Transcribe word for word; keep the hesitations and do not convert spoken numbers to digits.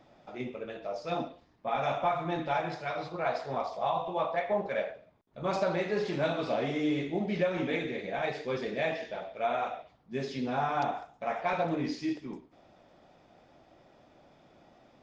de implementação para pavimentar estradas rurais com asfalto ou até concreto. Nós também destinamos aí um bilhão e meio de reais, coisa inédita, para destinar para cada município